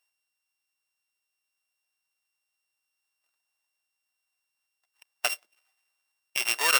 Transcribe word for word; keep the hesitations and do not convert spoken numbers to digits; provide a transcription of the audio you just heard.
Il rigore